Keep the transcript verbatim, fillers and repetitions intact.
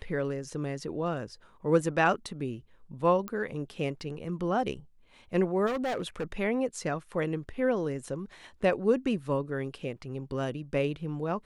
imperialism as it was, or was about to be, vulgar and canting and bloody. In a world that was preparing itself for an imperialism that would be vulgar and canting and bloody bade him welcome.